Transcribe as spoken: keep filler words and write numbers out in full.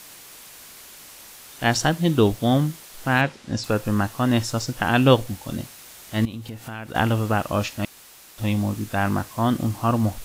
در سطح دوم فرد نسبت به مکان احساس تعلق میکنه، یعنی اینکه فرد علاوه بر آشنایی موجود در مکان اونها رو